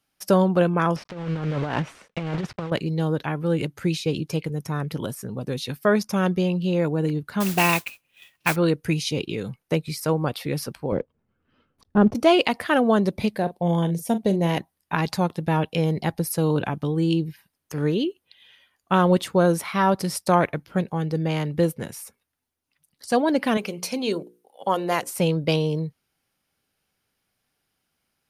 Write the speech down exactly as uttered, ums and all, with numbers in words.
Milestone, but a milestone nonetheless. And I just want to let you know that I really appreciate you taking the time to listen, whether it's your first time being here, whether you've come back. I really appreciate you. Thank you so much for your support. Um, today, I kind of wanted to pick up on something that I talked about in episode, I believe, three, uh, which was how to start a print-on-demand business. So I want to kind of continue on that same vein